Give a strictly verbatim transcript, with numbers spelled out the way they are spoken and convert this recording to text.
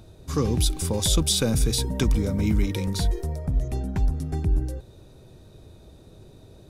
Probes for subsurface W M E readings.